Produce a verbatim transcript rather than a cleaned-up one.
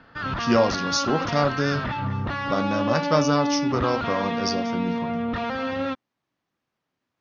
پیاز را سرخ کرده و نمک و زردچوبه را به آن اضافه می کنیم.